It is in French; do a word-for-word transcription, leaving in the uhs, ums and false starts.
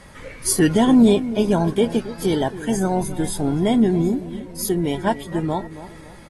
Ce dernier ayant détecté la présence de son ennemi se met rapidement